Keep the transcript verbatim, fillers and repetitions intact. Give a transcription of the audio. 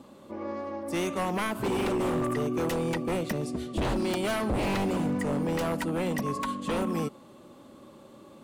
Take all my feelings, take away impatience. Show me I'm winning, tell me how to win this. Show me.